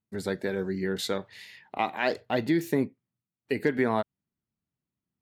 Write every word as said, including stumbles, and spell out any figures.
like that every year. So uh, I, I do think it could be a lot.